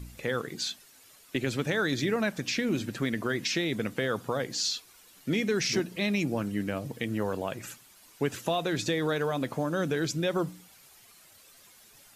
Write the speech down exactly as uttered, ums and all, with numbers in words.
carries. Because with Harry's, you don't have to choose between a great shave and a fair price. Neither should anyone you know in your life. With Father's Day right around the corner, there's never...